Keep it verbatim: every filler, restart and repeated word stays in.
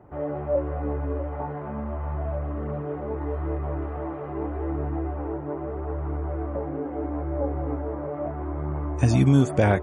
As you move back